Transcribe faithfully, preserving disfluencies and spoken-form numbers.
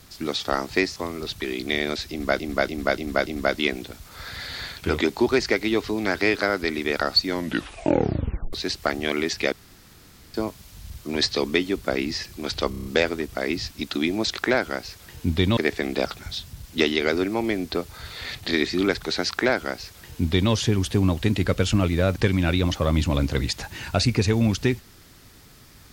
los franceses con los Pirineos invad, invad, invad, invad, invadiendo. Pero lo que ocurre es que aquello fue una guerra de liberación de los españoles que habían nuestro bello país, nuestro verde país, y tuvimos claras de no defendernos. Y ha llegado el momento de decir las cosas claras. De no ser usted una auténtica personalidad, terminaríamos ahora mismo la entrevista. Así que según usted...